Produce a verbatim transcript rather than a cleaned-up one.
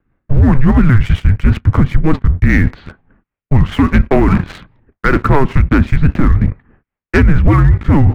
ruin your relationship just because she wants to dance with a certain artist at a concert that she's attending and is willing to